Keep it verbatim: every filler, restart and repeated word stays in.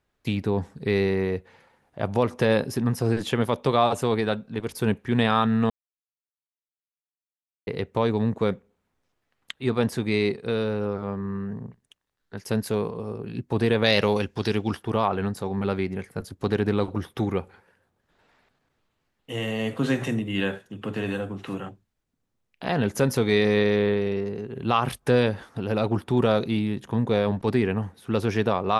Tito e, e a volte, se- non so se ci hai mai fatto caso, che la- le persone più ne hanno e, e poi comunque io penso che ehm, nel senso eh, il potere vero è il potere culturale, non so come la vedi, nel senso il potere della cultura. E cosa intendi dire il potere della cultura? Eh, nel senso che l'arte, la la cultura i- comunque è un potere, no? Sulla società.